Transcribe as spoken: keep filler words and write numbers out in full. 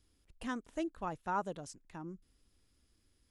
I can't think why Father doesn't come.